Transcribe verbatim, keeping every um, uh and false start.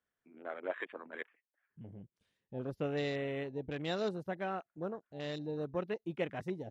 la verdad es que se lo merece. Uh-huh. El resto de, de premiados destaca, bueno, el de deporte Iker Casillas,